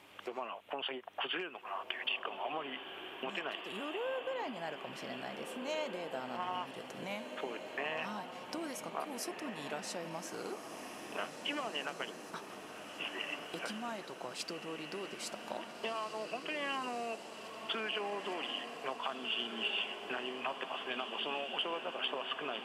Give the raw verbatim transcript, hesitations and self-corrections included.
でまだこの先崩れるのかなという実感があまり持てない。夜ぐらいになるかもしれないですね、レーダーなどを見るとね。そうですね、はい、どうですか、今日外にいらっしゃいます？今はね、中に駅前とか人通りどうでしたか？いや、あの本当にあの通常通りの感じになってますね。なんかそのお正月だから人が少ない